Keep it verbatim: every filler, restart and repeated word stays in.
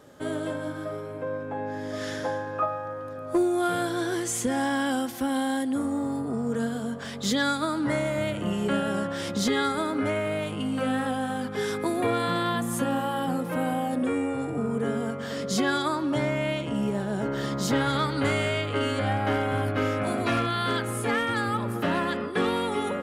Safanura jameia jameia wa safanura jameia jameia